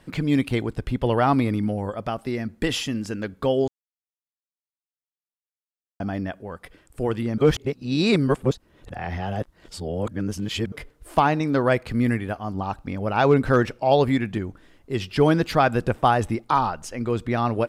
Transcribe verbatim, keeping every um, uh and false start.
communicate with the people around me anymore about the ambitions and the goals of my network for the finding the right community to unlock me. And what I would encourage all of you to do is join the tribe that defies the odds and goes beyond what